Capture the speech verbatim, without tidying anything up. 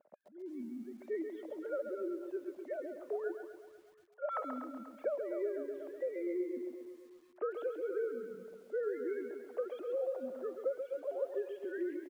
Very good personal and professional history.